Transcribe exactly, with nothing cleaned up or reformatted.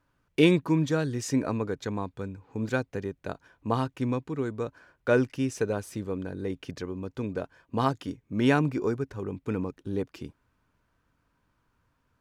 ꯏꯪ ꯀꯨꯝꯖꯥ ꯂꯤꯁꯤꯡ ꯑꯃꯒ ꯆꯃꯥꯄꯟ ꯍꯨꯝꯗ꯭ꯔꯥ ꯇꯔꯦꯠꯇ ꯃꯍꯥꯛꯀꯤ ꯃꯄꯨꯔꯣꯏꯕ ꯀꯜꯀꯤ ꯁꯗꯥꯁꯤꯕꯝꯅ ꯂꯩꯈꯤꯗ꯭ꯔꯕ ꯃꯇꯨꯡꯗ ꯃꯍꯥꯛꯀꯤ ꯃꯤꯌꯥꯝꯒꯤ ꯑꯣꯏꯕ ꯊꯧꯔꯝ ꯄꯨꯝꯅꯃꯛ ꯂꯦꯞꯈꯤ꯫